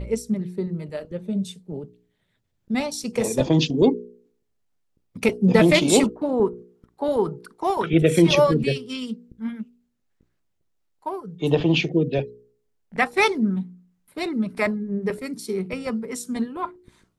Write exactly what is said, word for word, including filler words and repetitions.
اسم الفيلم ده دافنشي كود. ماشي كسبت. دافنشي ايه؟ ك- دافنشي دافنشي ايه؟ كود كود كود ايه سي دافنشي او كود دي ده؟ اي مم. كود. ايه دافنشي كود ده؟ ده فيلم فيلم كان دافنشي هي باسم اللوح